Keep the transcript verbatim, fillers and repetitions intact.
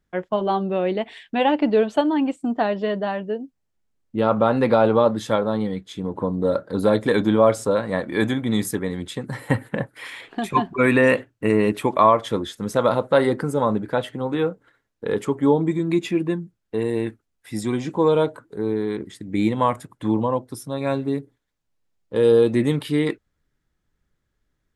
falan böyle. Merak ediyorum, sen hangisini tercih ederdin? Ya ben de galiba dışarıdan yemekçiyim o konuda. Özellikle ödül varsa, yani bir ödül günüyse benim için. Çok böyle e, çok ağır çalıştım. Mesela ben hatta yakın zamanda birkaç gün oluyor. E, çok yoğun bir gün geçirdim. E, fizyolojik olarak e, işte beynim artık durma noktasına geldi. E, dedim ki